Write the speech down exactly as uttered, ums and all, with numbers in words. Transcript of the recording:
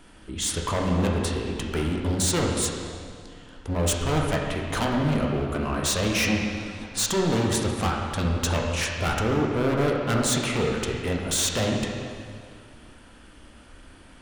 It's the common liberty to be uncertain. The most perfect economy of organisation still leaves the fact untouched that all order and security in a state